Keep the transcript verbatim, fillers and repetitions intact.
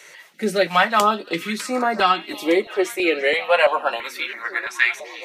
Because, like, my dog, if you see my dog, it's very prissy and very whatever. Her name is Phoebe, for goodness sakes.